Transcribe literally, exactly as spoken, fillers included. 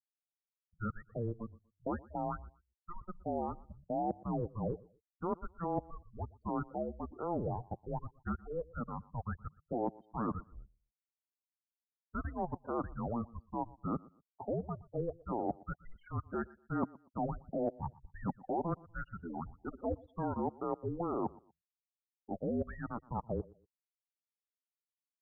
Sitting on the patio as the sun sets, Coleman told Dom that he should accept going forward to be a product visionary and help start up Apple Web. Of all the inner circle,